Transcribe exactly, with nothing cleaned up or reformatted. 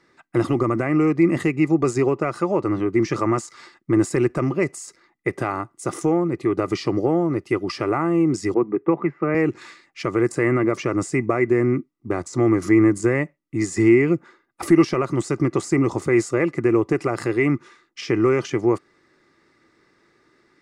אנחנו גם עדיין לא יודעים איך יגיבו בזירות האחרות, אנחנו יודעים שחמאס מנסה לתמרץ את הצפון, את יהודה ושומרון, את ירושלים, זירות בתוך ישראל. שווה לציין אגב שהנשיא ביידן בעצמו מבין את זה, הזהיר, אפילו שלח נושאת מטוסים לחופי ישראל כדי לאותת לאחרים שלא יחשבו